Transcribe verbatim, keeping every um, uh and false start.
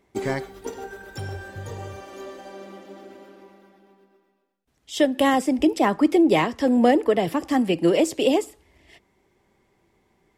khác. Sơn Ca xin kính chào quý thính giả thân mến của Đài Phát thanh Việt ngữ ét bê ét.